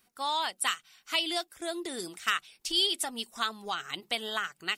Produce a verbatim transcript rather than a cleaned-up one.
ก็จะให้เลือกเครื่องดื่มค่ะที่จะมีความหวานเป็นหลักนะ